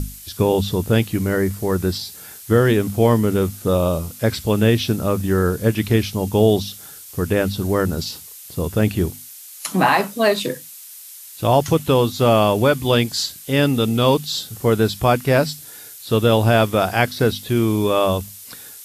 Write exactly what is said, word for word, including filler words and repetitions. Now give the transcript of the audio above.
School. So thank you, Mary, for this very informative uh, explanation of your educational goals for dance awareness. So thank you. My pleasure. So I'll put those uh, web links in the notes for this podcast, so they'll have uh, access to uh,